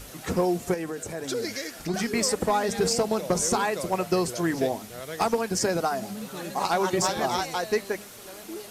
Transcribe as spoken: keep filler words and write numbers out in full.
co-favorites heading in. Would you be surprised if someone besides one of those three won? I'm willing to say that I am. I would be surprised. I, I, I think that